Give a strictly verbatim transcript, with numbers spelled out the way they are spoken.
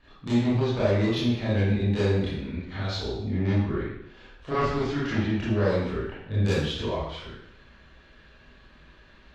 Leaving his baggage and cannon in Dedington Castle near Newbury, forthwith retreated to Wallingford and thence to Oxford.